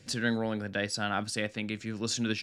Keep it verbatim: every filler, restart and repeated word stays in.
considering rolling the dice on. Obviously, I think if you listen to the